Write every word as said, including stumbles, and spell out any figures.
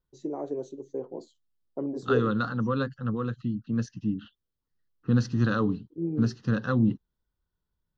العاشر يمثلوا في تاريخ مصر. أنا بالنسبة ايوه، لي. لا انا بقول لك انا بقول لك في في ناس كتير، في ناس كتيره قوي، في ناس مم. كتيره قوي.